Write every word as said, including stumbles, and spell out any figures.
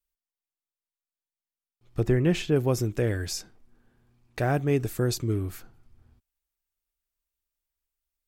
But their initiative wasn't theirs. God made the first move.